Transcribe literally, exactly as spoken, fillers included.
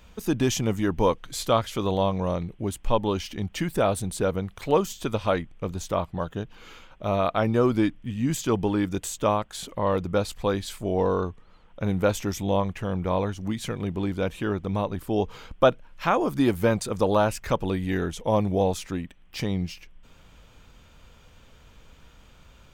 The fourth edition of your book, Stocks for the Long Run, was published in two thousand seven, close to the height of the stock market. Uh, I know that you still believe that stocks are the best place for an investor's long-term dollars. We certainly believe that here at The Motley Fool. But how have the events of the last couple of years on Wall Street changed